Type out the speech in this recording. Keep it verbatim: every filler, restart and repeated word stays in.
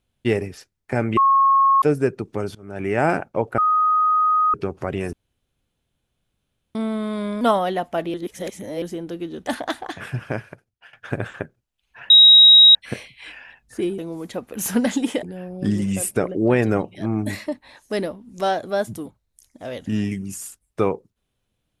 ¿Quieres cambiar de tu personalidad o cambiar de tu apariencia? Mm, no, la apariencia, yo siento que yo sí tengo mucha personalidad. No me falta Listo. la Bueno, personalidad. mm, Bueno, va- vas tú. A ver. listo.